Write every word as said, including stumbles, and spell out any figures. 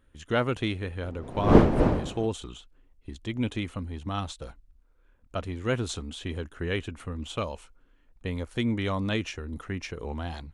His gravity he had acquired from his horses, his dignity from his master, but his reticence he had created for himself, being a thing beyond nature in creature or man.